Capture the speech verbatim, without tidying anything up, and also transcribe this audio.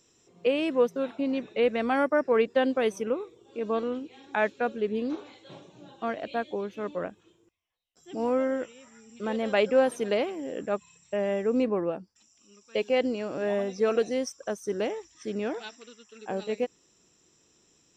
এই বস্তুখিনি এই বেমাৰৰ পৰা পৰিত্ৰাণ পাইছিলোঁ কেৱল আৰ্ট অফ লিভিঙৰ এটা কোৰ্চৰ পৰা। মোৰ মানে বাইদেউ আছিলে ডক ৰুমি বৰুৱা, তেখেত জিঅ'লজিষ্ট আছিলে ছিনিয়ৰ, আৰু তেখেত